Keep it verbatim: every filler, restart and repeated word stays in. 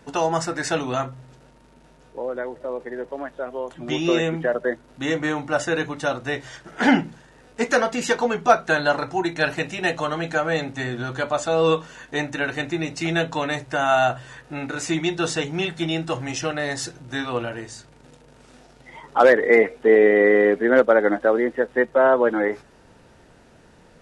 Gustavo Massa te saluda. Hola Gustavo, querido, ¿cómo estás vos? Un bien, gusto de escucharte. Bien, bien, un placer escucharte. Esta noticia, ¿cómo impacta en la República Argentina económicamente? Lo que ha pasado entre Argentina y China con este recibimiento de seis mil quinientos millones de dólares. A ver, este, primero para que nuestra audiencia sepa, bueno, es